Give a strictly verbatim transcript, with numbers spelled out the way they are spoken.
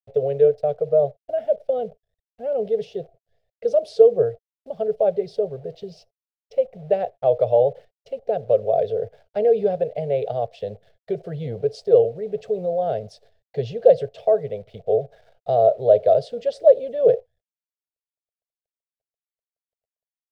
the window at Taco Bell, and I had fun. I don't give a shit, because I'm sober. I'm one hundred five days sober, bitches. Take that, alcohol. Take that, Budweiser. I know you have an N A option. Good for you, but still, read between the lines, because you guys are targeting people uh, like us who just let you do it.